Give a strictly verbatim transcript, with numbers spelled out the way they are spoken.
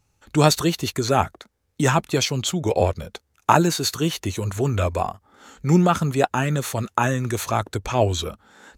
Du hast richtig gesagt. Ihr habt ja schon zugeordnet. Alles ist richtig und wunderbar. Nun machen wir eine von allen gefragte Pause.